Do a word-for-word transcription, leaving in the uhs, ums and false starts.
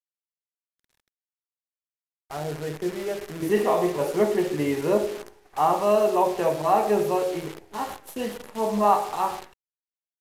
Also ich bin mir jetzt nicht sicher, ob ich das wirklich lese, aber laut der Waage soll ich achtzig Komma acht